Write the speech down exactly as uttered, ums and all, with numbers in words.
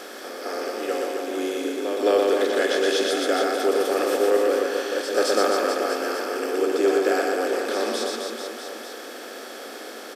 Um, you know, we love, love the congratulations we got for the Final Four, but that's, that's not on us right now. You know, we'll deal with that when it comes.